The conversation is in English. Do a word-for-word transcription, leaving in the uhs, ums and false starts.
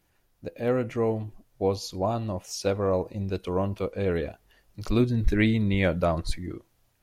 The aerodrome was one of several in the Toronto area, including three near Downsview.